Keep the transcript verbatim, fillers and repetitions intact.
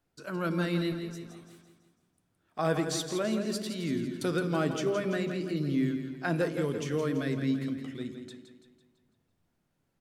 and remain in his love. I have explained this to you so that my joy may be in you and that your joy may be complete.